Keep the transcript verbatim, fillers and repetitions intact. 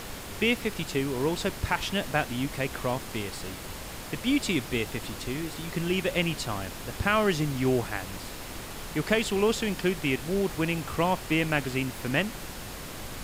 Beer fifty-two are also passionate about the U K craft beer scene. The beauty of Beer fifty-two is that you can leave at any time. The power is in your hands. Your case will also include the award-winning craft beer magazine Ferment,